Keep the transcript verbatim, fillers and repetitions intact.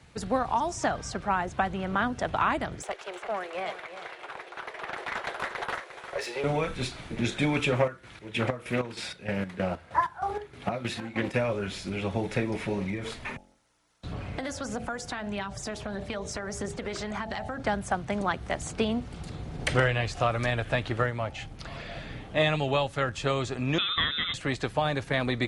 We're also surprised by the amount of items that came pouring in. I said, you know what? Just just do what your heart what your heart feels, and uh, obviously you can tell there's there's a whole table full of gifts. And this was the first time the officers from the Field Services Division have ever done something like this. Dean? Very nice thought, Amanda. Thank you very much. Animal welfare chose new ministries to find a family.